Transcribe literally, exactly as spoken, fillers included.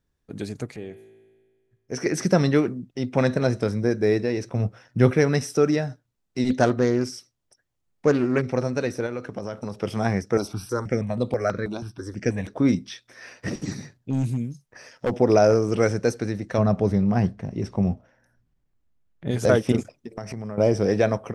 Yo siento que Es que, es que también yo, y ponete en la situación de, de ella, y es como, yo creé una historia y tal vez, pues lo importante de la historia es lo que pasaba con los personajes, pero después se están preguntando por las reglas específicas del Quidditch ujú, o por la receta específica de una poción mágica, y es como, el fin, exacto. el fin máximo no era eso, ella no,